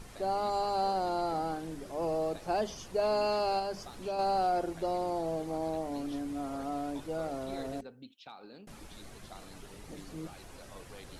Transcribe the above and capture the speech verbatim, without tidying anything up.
تنگ آتش دست در دامان مگر. There is a big challenge, which is the challenge that we described already